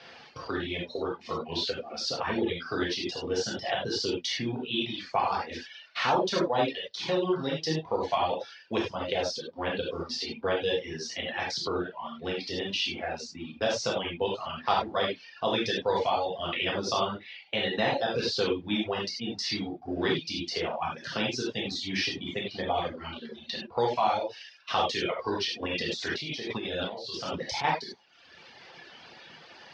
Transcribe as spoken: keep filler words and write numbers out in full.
pretty important for most of us. I would encourage you to listen to episode two eighty-five, How to Write a Killer LinkedIn Profile, with my guest, Brenda Bernstein. Brenda is an expert on LinkedIn. She has the best-selling book on how to write a LinkedIn profile on Amazon. And in that episode, we went into great detail on the kinds of things you should be thinking about around your LinkedIn profile, how to approach LinkedIn strategically, and then also some of the tactical